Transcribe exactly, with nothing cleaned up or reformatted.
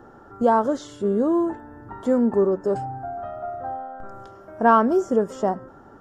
Yağış yuyur, gün qurudur. Ramiz Rövşən.